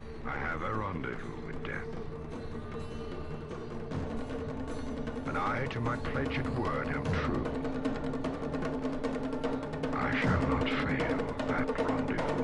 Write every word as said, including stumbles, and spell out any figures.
I have a rendezvous with death. And I, to my pledged word, am true. I shall not fail that rendezvous.